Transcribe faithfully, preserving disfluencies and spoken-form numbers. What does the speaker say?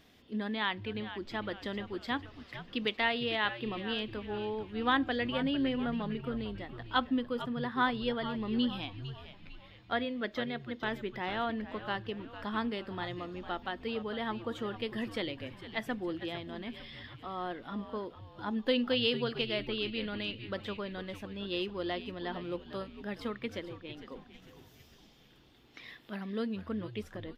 इन्होंने आंटी ने पूछा, बच्चों ने पूछा कि बेटा ये आपकी मम्मी है? तो वो विवान पलट गया, नहीं मैं, मैं मम्मी को नहीं जानता। अब मेरे को उसने बोला हाँ ये वाली मम्मी है। और इन बच्चों ने अपने पास बिठाया और इनको कहा कि कहाँ गए तुम्हारे मम्मी पापा? तो ये बोले हमको छोड़ के घर चले गए, ऐसा बोल दिया इन्होंने। और हमको हम तो इनको यही बोल के गए थे, ये भी इन्होंने बच्चों को इन्होंने सबने यही बोला कि मतलब हम लोग तो घर छोड़ के चले गए इनको, पर हम लोग इनको नोटिस कर रहे थे।